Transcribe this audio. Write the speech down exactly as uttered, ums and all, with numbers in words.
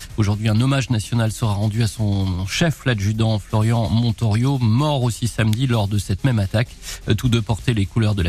Aujourd'hui, un hommage national sera rendu à son chef, l'adjudant Florian Montorio, mort aussi samedi lors de cette même attaque. Tous deux portaient les couleurs de la